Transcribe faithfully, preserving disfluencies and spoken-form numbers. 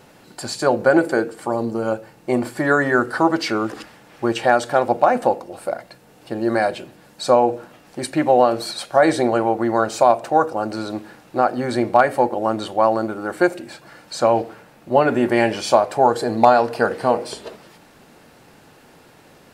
to still benefit from the inferior curvature, which has kind of a bifocal effect. Can you imagine? So these people, uh, surprisingly, will be wearing soft toric lenses and not using bifocal lenses well into their fifties. So one of the advantages of soft torics in mild keratoconus.